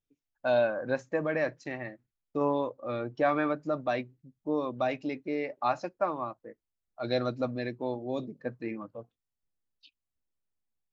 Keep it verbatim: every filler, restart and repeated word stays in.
अ, रास्ते बड़े अच्छे हैं, तो अ, क्या मैं मतलब बाइक को बाइक लेके आ सकता हूँ वहां पे, अगर मतलब मेरे को वो दिक्कत नहीं हो तो?